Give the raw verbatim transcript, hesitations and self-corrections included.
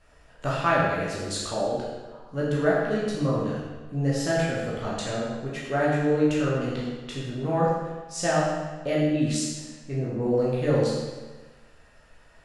The highway, as it was called, led directly to Mona, in the center of the plateau, which gradually terminated to the north, south, and east in the rolling hills.